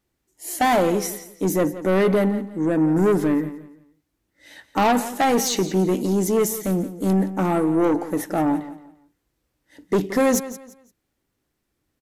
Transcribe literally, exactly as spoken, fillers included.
Faith is a burden remover. Our faith should be the easiest thing in our walk with God. Because